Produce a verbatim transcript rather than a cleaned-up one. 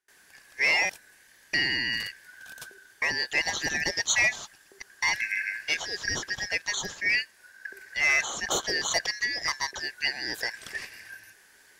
sixty seconds